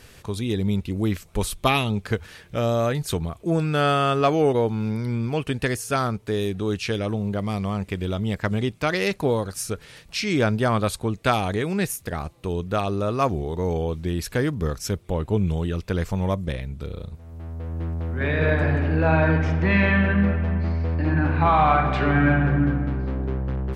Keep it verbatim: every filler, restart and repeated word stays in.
così elementi wave post-punk, uh, insomma un uh, lavoro mh, molto interessante dove c'è la lunga mano anche della mia Cameretta Records. Ci andiamo ad ascoltare un estratto dal lavoro dei Skybirds e poi con noi al telefono la band. Red lights dance in a hard trance.